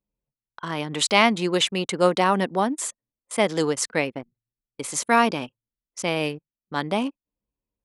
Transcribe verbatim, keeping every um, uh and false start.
"I understand you wish me to go down at once," said Louis Craven. "This is Friday. Say, Monday?"